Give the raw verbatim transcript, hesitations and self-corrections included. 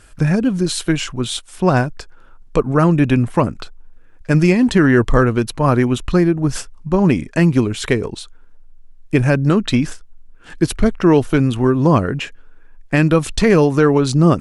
The head of this fish was flat, but rounded in front, and the anterior part of its body was plated with bony, angular scales. It had no teeth, its pectoral fins were large, and of tail there was none.